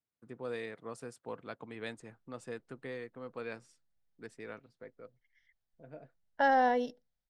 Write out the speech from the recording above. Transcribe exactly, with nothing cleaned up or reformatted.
tipo de roces por la convivencia. No sé, ¿tú qué, qué me podrías decir al respecto? Ajá. Ay,